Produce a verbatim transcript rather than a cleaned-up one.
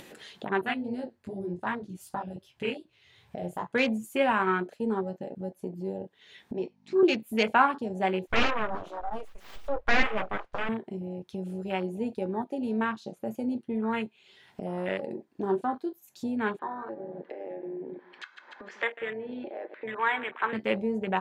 quarante-cinq minutes pour une femme qui est super occupée, euh, ça peut être difficile à rentrer dans votre, votre cédule. Mais tous les petits efforts que vous allez faire dans la journée, c'est super important euh, que vous réalisez que monter les marches, stationner plus loin, euh, dans le fond, tout ce qui est, dans le fond, euh, euh, vous stationner euh, plus loin, mais prendre l'autobus, débarquer